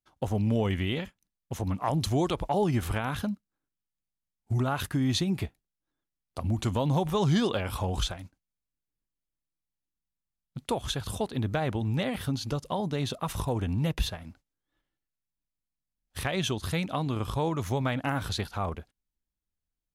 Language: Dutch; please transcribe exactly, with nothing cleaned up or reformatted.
of om mooi weer, of om een antwoord op al je vragen? Hoe laag kun je zinken? Dan moet de wanhoop wel heel erg hoog zijn. Maar toch zegt God in de Bijbel nergens dat al deze afgoden nep zijn. Gij zult geen andere goden voor mijn aangezicht houden.